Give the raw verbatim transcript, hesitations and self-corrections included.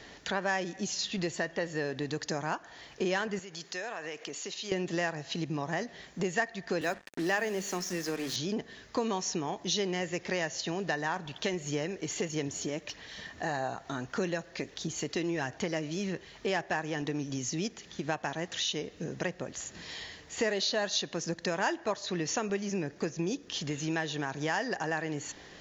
travail issu de sa thèse de doctorat, et un des éditeurs, avec Sophie Endler et Philippe Morel, des actes du colloque La Renaissance des origines, commencement, genèse et création de l'art du quinzième et seizième siècle, euh, un colloque qui s'est tenu à Tel Aviv et à Paris en deux mille dix-huit, qui va paraître chez euh, Brepols. Ses recherches postdoctorales portent sur le symbolisme cosmique des images mariales à la Renaissance.